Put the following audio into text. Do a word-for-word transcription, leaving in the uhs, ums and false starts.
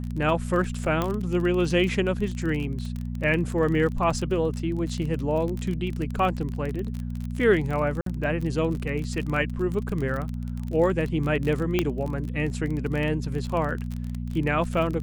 now first found the realization of his dreams, and for a mere possibility which he had long too deeply contemplated, fearing, however, that in his own case it might prove a chimera, or that he might never meet a woman answering the demands of his heart, he now found a